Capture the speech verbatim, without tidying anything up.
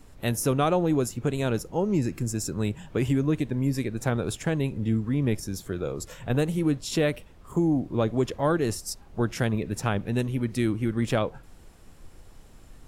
And so not only was he putting out his own music consistently, but he would look at the music at the time that was trending and do remixes for those. And then he would check who, like which artists were trending at the time. And then he would do, he would reach out